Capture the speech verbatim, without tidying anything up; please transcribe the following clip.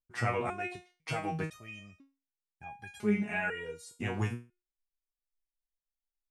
travel, and they could travel between, uh, between areas, you know, with